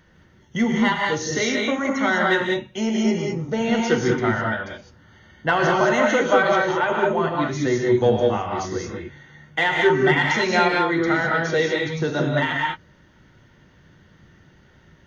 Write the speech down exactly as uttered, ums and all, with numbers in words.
You have to save for retirement in advance of retirement. Now, as a financial advisor, I would want you to save for both, obviously. After maxing out your retirement savings to the max,